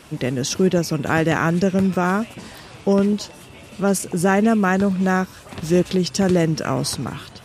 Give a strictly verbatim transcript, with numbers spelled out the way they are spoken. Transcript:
Dennis Schröders und all der anderen war und was seiner Meinung nach wirklich Talent ausmacht.